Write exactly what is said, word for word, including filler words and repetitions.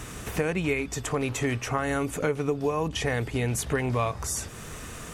thirty-eight to twenty-two triumph over the world champion Springboks.